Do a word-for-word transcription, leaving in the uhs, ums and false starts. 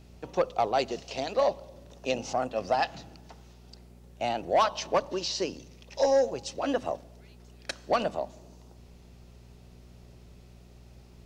to put a lighted candle in front of that and watch what we see. Oh, it's wonderful. Wonderful.